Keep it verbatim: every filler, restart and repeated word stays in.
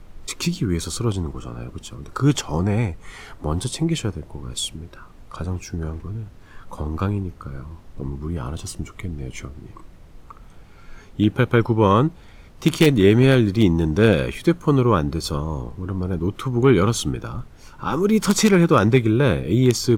지키기 위해서 쓰러지는 거잖아요. 그렇죠? 근데 그 전에 먼저 챙기셔야 될 것 같습니다. 가장 중요한 거는 건강이니까요. 너무 무리 안 하셨으면 좋겠네요, 주영님. 이팔팔구 번 티켓 예매할 일이 있는데 휴대폰으로 안 돼서 오랜만에 노트북을 열었습니다. 아무리 터치를 해도 안 되길래 에이에스